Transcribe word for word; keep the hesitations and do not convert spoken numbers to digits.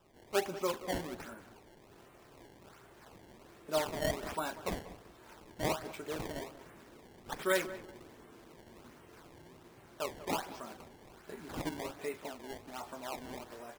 Open throat only turn. You don't only plant hook. Walk a traditional straight. Oh, black front. That you can more pay for now from out more collective.